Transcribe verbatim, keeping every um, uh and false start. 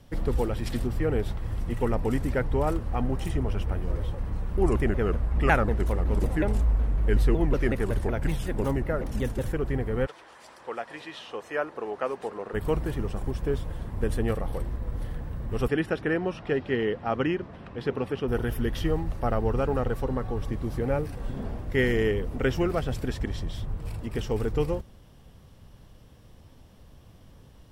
Con las instituciones y con la política actual a muchísimos españoles. Uno tiene que ver claramente con la corrupción, el segundo tiene que ver con la crisis económica y el tercero tiene que ver con la crisis social provocado por los recortes y los ajustes del señor Rajoy. Los socialistas creemos que hay que abrir ese proceso de reflexión para abordar una reforma constitucional que resuelva esas tres crisis y que sobre todo